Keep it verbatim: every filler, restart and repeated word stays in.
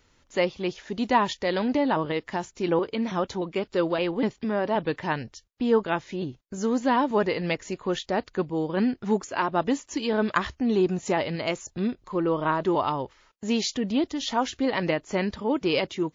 hauptsächlich für die Darstellung der Laurel Castillo in How to Get Away with Murder bekannt. Biografie: Sousa wurde in Mexiko-Stadt geboren, wuchs aber bis zu ihrem achten Lebensjahr in Aspen, Colorado auf. Sie studierte Schauspiel an der Centro de Arte